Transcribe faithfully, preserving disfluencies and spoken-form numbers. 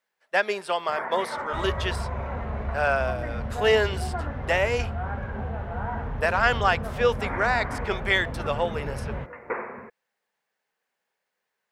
That means on my most religious, uh, cleansed day, that I'm like filthy rags compared to the holiness of